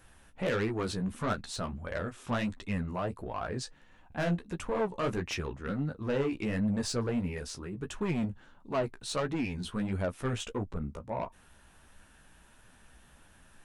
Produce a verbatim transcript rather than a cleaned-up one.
Harry was in front somewhere, flanked in likewise, and the twelve other children lay in miscellaneously between, like sardines when you have first opened the box.